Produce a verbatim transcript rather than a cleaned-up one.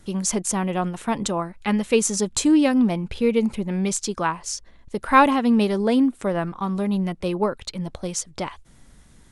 knockings had sounded on the front door, and the faces of two young men peered in through the misty glass, the crowd having made a lane for them on learning that they worked in the place of death.